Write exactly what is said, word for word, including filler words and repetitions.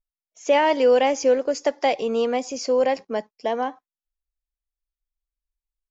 Sealjuures julgustab ta inimesi suurelt mõtlema.